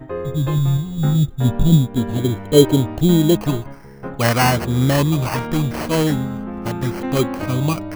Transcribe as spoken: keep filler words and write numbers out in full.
It is a man that repented having spoken too little, whereas many have been sold that they spoke so much.